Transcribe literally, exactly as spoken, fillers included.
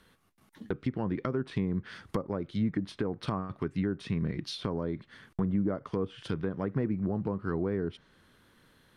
the people on the other team, but like you could still talk with your teammates. So like when you got closer to them, like maybe one bunker away or